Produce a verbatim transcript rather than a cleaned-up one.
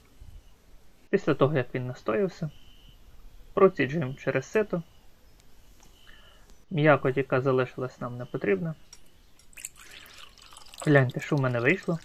Після того, як він настоявся, проціджуємо через сито. М'якоть, яка залишилась, нам не потрібна. Гляньте, що в мене вийшло.